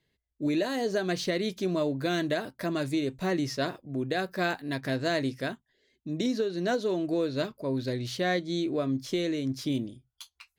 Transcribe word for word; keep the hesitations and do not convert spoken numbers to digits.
Wilaya za mashariki mwa Uganda kama vile Palisa, Budaka na kadhalika ndizo zinazoongoza kwa uzalishaji wa mchele nchini.